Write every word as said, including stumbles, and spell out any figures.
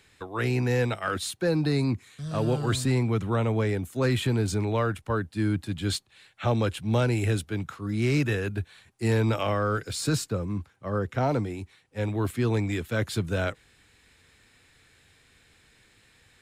rein in our spending. Uh, what we're seeing with runaway inflation is in large part due to just how much money has been created in our system, our economy, and we're feeling the effects of that